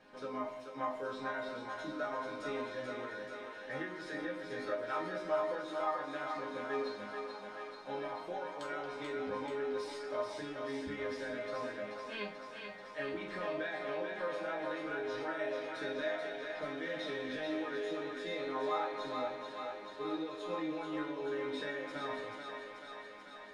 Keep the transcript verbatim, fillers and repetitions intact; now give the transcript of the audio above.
To my, to my first nationals in two thousand ten January. And here's the significance of it. I missed my first five national convention. On my fourth one, I was getting promoted to uh, senior V P in San Antonio. And we come back, the only person I was able to drag to that convention in January twenty ten, I lied to him, was a little twenty-one year old named Chad Thompson.